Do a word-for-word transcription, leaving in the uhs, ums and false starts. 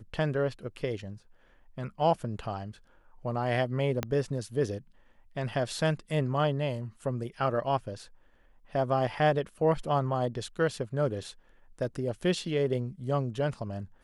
tenderest occasions, and oftentimes when I have made a business visit, and have sent in my name from the outer office, have I had it forced on my discursive notice that the officiating young gentleman